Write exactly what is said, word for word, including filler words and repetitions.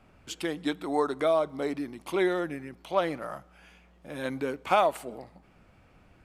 Just can't get the Word of God made any clearer and any plainer and uh, powerful